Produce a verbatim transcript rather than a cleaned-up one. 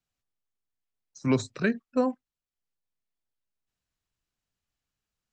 Sullo stretto?